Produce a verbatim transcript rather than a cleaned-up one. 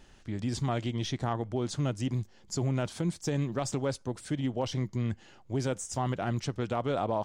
Spiel dieses Mal gegen die Chicago Bulls hundertsieben zu hundertfünfzehn. Russell Westbrook für die Washington Wizards zwar mit einem Triple-Double, aber auch